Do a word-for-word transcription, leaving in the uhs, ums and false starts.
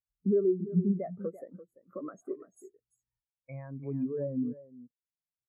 really be that person for my students. And when you were in